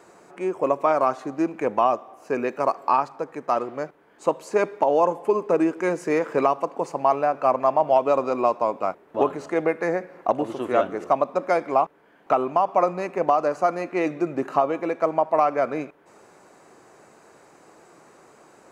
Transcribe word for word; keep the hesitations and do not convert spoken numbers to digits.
कि खुलफाए राशिदीन के बाद से लेकर आज तक की तारीख में सबसे पावरफुल तरीके से खिलाफत को संभालने का कारनामा मुआविया रज़ियल्लाहु तआला का है। वो किसके बेटे हैं? अबू सुफियान के। इसका मतलब क्या निकला? कलमा पढ़ने के बाद ऐसा नहीं कि एक दिन दिखावे के लिए कलमा पढ़ा गया, नहीं।